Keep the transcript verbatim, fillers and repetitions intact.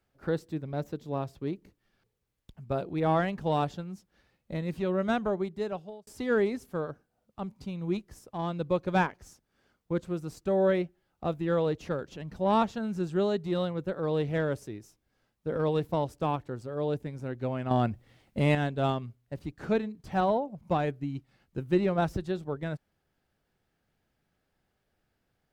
Chris do the message last week. But we are in Colossians. And if you'll remember, we did a whole series for umpteen weeks on the book of Acts, which was the story of the early church. And Colossians is really dealing with the early heresies, the early false doctors, the early things that are going on. And um, if you couldn't tell by the, the video messages, we're going to